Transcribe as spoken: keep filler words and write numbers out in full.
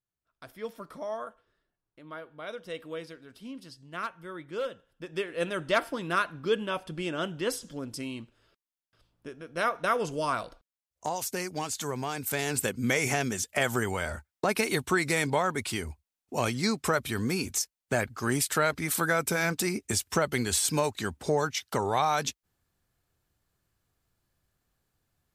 I feel for Carr. And my, my other takeaways are their team's just not very good. They're, and they're definitely not good enough to be an undisciplined team. That, that, that was wild. Allstate wants to remind fans that mayhem is everywhere, like at your pregame barbecue. While you prep your meats, that grease trap you forgot to empty is prepping to smoke your porch, garage,